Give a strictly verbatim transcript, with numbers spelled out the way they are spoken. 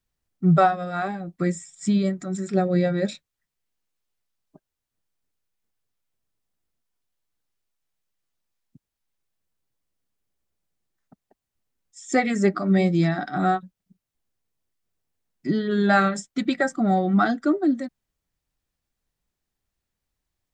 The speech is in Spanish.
Va, va, va, pues sí, entonces la voy a ver. Series de comedia. Ah, las típicas como Malcolm, el de...